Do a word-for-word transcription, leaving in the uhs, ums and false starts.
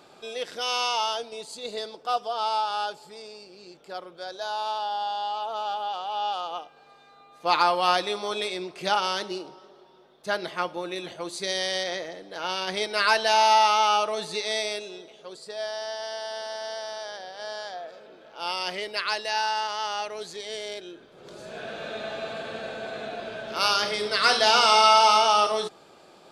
لخامسهم قضى في كربلاء فعوالم الإمكان تنحب للحسين آه على رزء الحسين آه على رزء الحسين آه على رزء